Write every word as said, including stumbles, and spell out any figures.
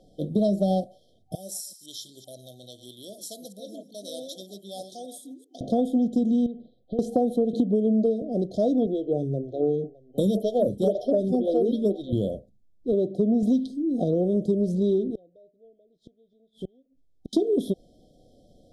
biraz daha az yeşillik anlamına geliyor. Sen de bu noktada yani çevre duyarlı kaos niteliği HES'ten sonraki bölümde hani kayboluyor bir anlamda. O, evet evet. Gerçekten kontrollü veriliyor. Evet, temizlik yani onun temizliği yani belki normalde çevrecinin suyu içemiyorsun.